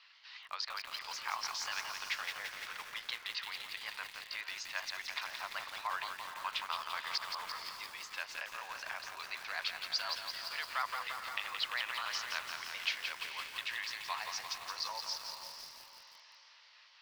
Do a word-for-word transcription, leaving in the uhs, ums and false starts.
I was going to people's houses, setting up the trainer for the week in between to get them to do these tests. We'd kind of have like a party, a bunch of mountain bikers come over, we'd do these tests, and everyone was absolutely thrashing themselves. We did it properly, and it was randomized, so that we made sure that we were introducing bias into the results.